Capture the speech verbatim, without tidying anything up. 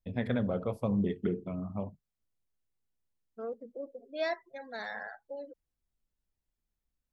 Thì hai cái này bà có phân biệt được ờ, không? Ừ, thì tôi cũng biết nhưng mà tôi